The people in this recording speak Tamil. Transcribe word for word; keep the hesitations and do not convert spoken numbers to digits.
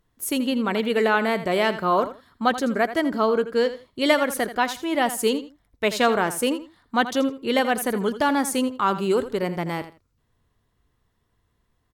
சிங்கின் மனைவிகளான தயா கவுர் மற்றும் ரத்தன் கவுருக்கு இளவரசர் காஷ்மீரா சிங், பெஷௌரா சிங் மற்றும் இளவரசர் முல்தானா சிங் ஆகியோர் பிறந்தனர்.